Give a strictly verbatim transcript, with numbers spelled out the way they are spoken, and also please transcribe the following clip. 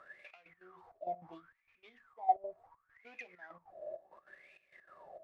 are used in the Nissan Cinnamon